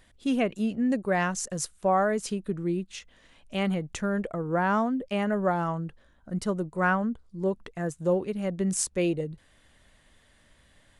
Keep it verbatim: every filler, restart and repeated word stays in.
He had eaten the grass as far as he could reach, and had turned around and around until the ground looked as though it had been spaded.